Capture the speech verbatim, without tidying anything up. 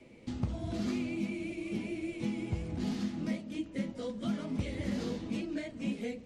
Me quité todos los miedos y me dije